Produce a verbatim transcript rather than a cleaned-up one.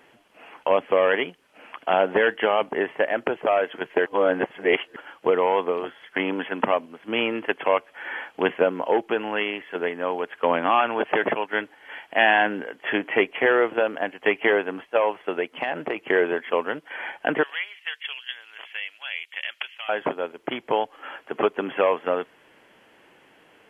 authority. Uh, their job is to empathize with their investigation, what all those streams and problems mean, to talk with them openly so they know what's going on with their children, and to take care of them and to take care of themselves so they can take care of their children, and to raise their children in the same way, to empathize with other people, to put themselves in other